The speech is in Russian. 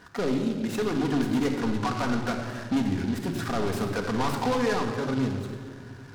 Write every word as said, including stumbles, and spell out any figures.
И беседовать будем с директором департамента недвижимости цифровой СНТ Подмосковья Федором Немцевым.